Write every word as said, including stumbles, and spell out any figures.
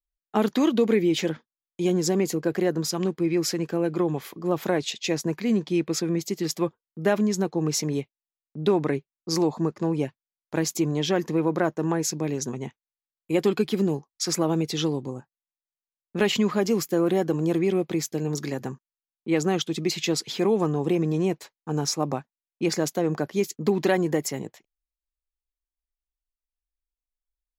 «Артур, добрый вечер». Я не заметил, как рядом со мной появился Николай Громов, главврач частной клиники и по совместительству давний знакомый семьи. «Добрый», — зло хмыкнул я. «Прости, мне жаль твоего брата, мои соболезнования». Я только кивнул, со словами тяжело было. Врач не уходил, стоял рядом, нервируя пристальным взглядом. «Я знаю, что тебе сейчас херово, но времени нет, она слаба. Если оставим как есть, до утра не дотянет.